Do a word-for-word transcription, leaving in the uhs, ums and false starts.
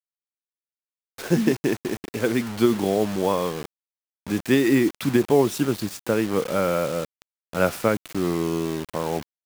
et avec deux grands mois euh, d'été. Et tout dépend aussi parce que si tu arrives à, à la fac euh, en